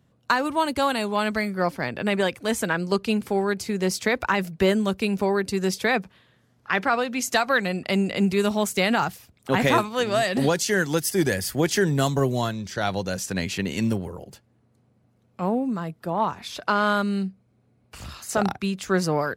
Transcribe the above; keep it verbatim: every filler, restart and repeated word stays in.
I would want to go and I would want to bring a girlfriend. And I'd be like, listen, I'm looking forward to this trip. I've been looking forward to this trip. I'd probably be stubborn and, and, and do the whole standoff. Okay. I probably would. What's your, let's do this. What's your number one travel destination in the world? Oh my gosh. Um, some uh, beach resort.